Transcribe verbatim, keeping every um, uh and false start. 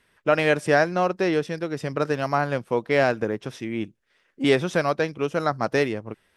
La Universidad del Norte yo siento que siempre ha tenido más el enfoque al derecho civil. Y eso se nota incluso en las materias,